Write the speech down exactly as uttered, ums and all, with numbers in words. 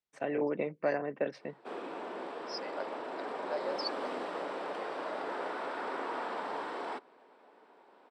salubre para meterse. Sí, hay hay playas en que